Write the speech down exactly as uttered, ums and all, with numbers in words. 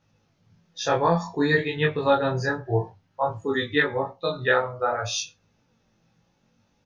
Ҫапах ку йӗркене пысакансем пур, ӑнфурике вӑрттӑн ярӑнтараҫҫӗ.